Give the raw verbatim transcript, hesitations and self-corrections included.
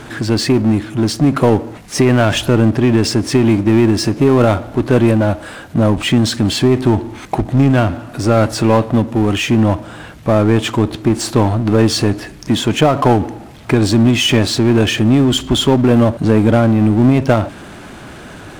zasebnih lastnikov, cena štiriintrideset celih devetdeset evra, potrjena na občinskem svetu, kupnina za celotno površino pa več kot petsto dvajset tisočakov, ker zemljišče seveda še ni usposobljeno za igranje nogometa.